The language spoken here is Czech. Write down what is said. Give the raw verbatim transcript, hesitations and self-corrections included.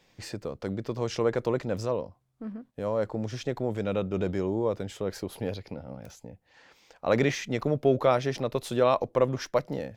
si to, tak by to toho člověka tolik nevzalo. Mm-hmm. Jo, jako můžeš někomu vynadat do debilu a ten člověk se usměje a řekne, no jasně. Ale když někomu poukážeš na to, co dělá opravdu špatně,